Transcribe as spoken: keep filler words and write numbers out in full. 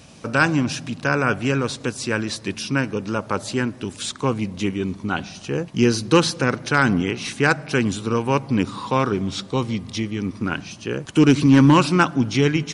Zadaniem szpitala wielospecjalistycznego dla pacjentów z COVID dziewiętnaście jest dostarczanie świadczeń zdrowotnych chorym z COVID dziewiętnaście, których nie można udzielić